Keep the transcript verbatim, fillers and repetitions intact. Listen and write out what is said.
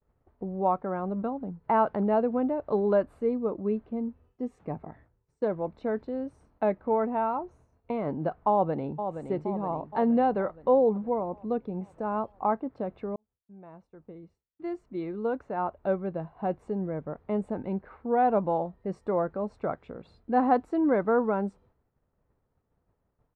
walk around the building. Out another window, let's see what we can discover. Several churches, a courthouse, and the Albany, Albany City Albany, Hall, Albany, another Albany, old world looking style architectural masterpiece. This view looks out over the Hudson River and some incredible historical structures. The Hudson River runs